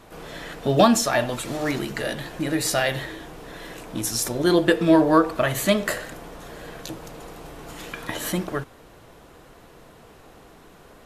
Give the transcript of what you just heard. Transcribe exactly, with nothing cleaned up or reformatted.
Well, one side looks really good. The other side needs just a little bit more work, but I think, I think we're